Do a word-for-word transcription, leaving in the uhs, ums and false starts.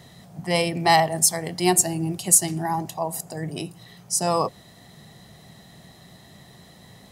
they met and started dancing and kissing around twelve thirty. So